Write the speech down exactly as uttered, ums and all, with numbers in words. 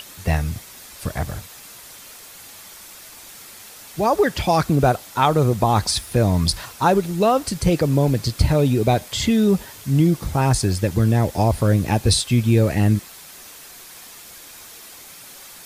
them forever. While we're talking about out-of-the-box films, I would love to take a moment to tell you about two new classes that we're now offering at the studio. And